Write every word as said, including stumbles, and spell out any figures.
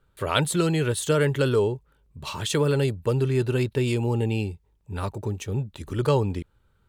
ఫ్రాన్స్లోని రెస్టారెంట్లలో భాష వలన ఇబ్బందులు ఎదురయితాయేమోనని నాకు కొంచెం దిగులుగా ఉంది.